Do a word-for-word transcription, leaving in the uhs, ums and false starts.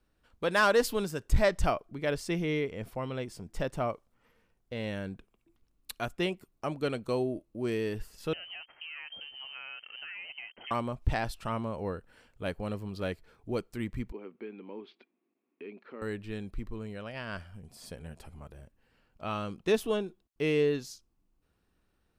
But now this one is a TED Talk. We got to sit here and formulate some TED Talk. And I think I'm going to go with so trauma, past trauma, or like one of them's like, what three people have been the most encouraging people? And you're like, ah, I'm sitting there talking about that. Um, this one is